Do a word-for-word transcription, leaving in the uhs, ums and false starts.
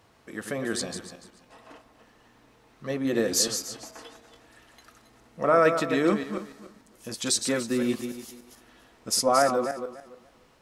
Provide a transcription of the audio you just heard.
Put your fingers in. Maybe it is. What I like to do is just give the, the slide a